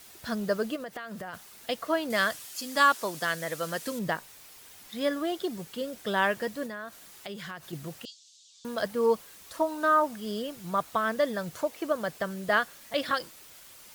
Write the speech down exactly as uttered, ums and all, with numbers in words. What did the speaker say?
ꯐꯪꯗꯕꯒꯤ ꯃꯇꯥꯡꯗ ꯑꯩꯈꯣꯏꯅ ꯆꯤꯟꯗꯥ ꯄꯥꯎꯗꯥꯅꯔꯕ ꯃꯇꯨꯡꯗ ꯔꯦꯜꯋꯦꯒꯤ ꯕꯨꯀꯤꯡ ꯀ꯭ꯂꯥꯔꯛ ꯑꯗꯨꯅ ꯑꯩꯍꯥꯛꯀꯤ ꯕꯨꯀꯤꯡ ꯑꯗꯨ ꯊꯣꯡꯅꯥꯎꯒꯤ ꯃꯄꯥꯟꯗ ꯂꯪꯊꯣꯛꯈꯤꯕ ꯃꯇꯝꯗ ꯑꯩꯍꯥꯛ